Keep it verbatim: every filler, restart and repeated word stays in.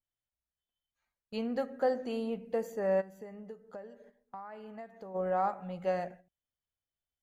இந்துக்கள் தீயிட்ட செந்துக்கள் ஆயினர் தோழா - மிக